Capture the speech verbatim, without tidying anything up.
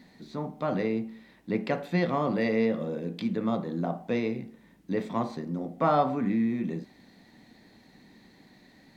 son palais, les quatre fers en l'air euh, qui demandaient la paix. Les Français n'ont pas voulu les